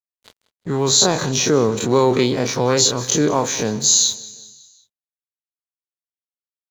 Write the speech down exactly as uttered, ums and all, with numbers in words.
Your second shot will be a choice of two options.